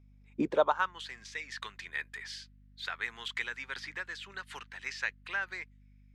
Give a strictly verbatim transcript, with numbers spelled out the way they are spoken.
y trabajamos en seis continentes. Sabemos que la diversidad es una fortaleza clave